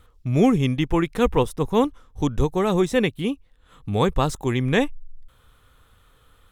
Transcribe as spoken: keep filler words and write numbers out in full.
মোৰ হিন্দী পৰীক্ষাৰ প্ৰশ্নখন শুদ্ধ কৰা হৈছে নেকি? মই পাছ কৰিমনে?